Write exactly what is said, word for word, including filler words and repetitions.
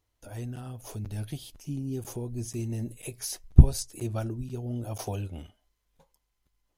einer von der Richtlinie vorgesehenen Ex-post-Evaluierung erfolgen.